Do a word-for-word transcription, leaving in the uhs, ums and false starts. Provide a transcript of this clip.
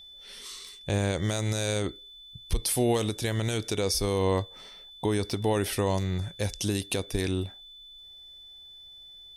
Eh, men eh, på två eller tre minuter där så går Göteborg från ett lika till